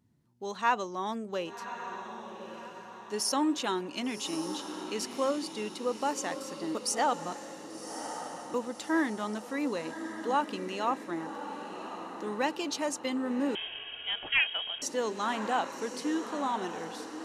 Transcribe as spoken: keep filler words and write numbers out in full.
will have a long wait. The Songjiang interchange is closed due to a bus accident. Overturned on the freeway, blocking the off-ramp. The wreckage has been removed, still lined up for two kilometers.